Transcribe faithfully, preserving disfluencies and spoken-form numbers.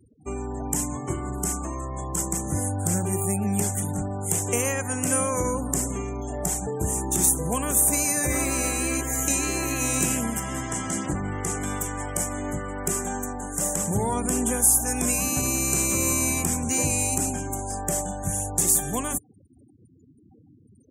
everything you could ever know. Just wanna feel it. More than just the needs. Just wanna